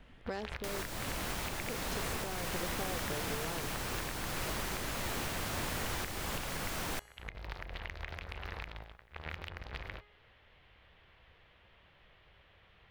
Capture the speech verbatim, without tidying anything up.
Raspberry pitched its star into the firebird light.